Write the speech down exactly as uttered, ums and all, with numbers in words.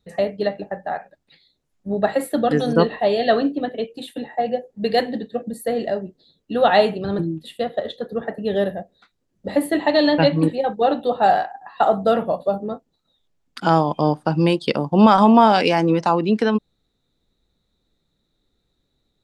الحياة تجيلك لحد عندك. وبحس برضو ان بالظبط. الحياة لو انت ما تعبتيش في الحاجة بجد بتروح بالسهل قوي، اللي هو عادي، ما انا ما مم. تعبتش فيها فقشطة تروح هتيجي غيرها. بحس الحاجة اللي انا تعبت فاهمك. فيها برضو ه- هقدرها، فاهمة؟ اه اه فاهماكي. اه هما هما يعني متعودين كده